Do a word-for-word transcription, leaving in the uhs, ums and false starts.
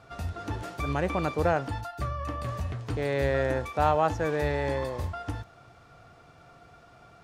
El marisco natural, que está a base de